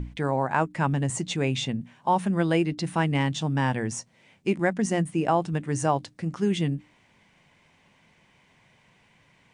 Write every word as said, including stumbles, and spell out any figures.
or outcome in a situation, often related to financial matters. It represents the ultimate result, conclusion,